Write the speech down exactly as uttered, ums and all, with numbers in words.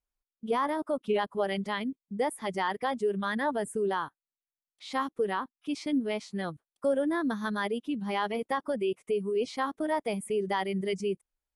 ग्यारह को किया क्वारंटाइन, दस हजार का जुर्माना वसूला। शाहपुरा, किशन वैष्णव। कोरोना महामारी की भयावहता को देखते हुए शाहपुरा तहसीलदार इंद्रजीत